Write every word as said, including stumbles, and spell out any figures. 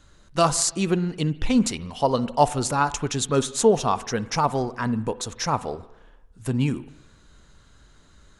Thus, even in painting, Holland offers that which is most sought after in travel and in books of travel, the new.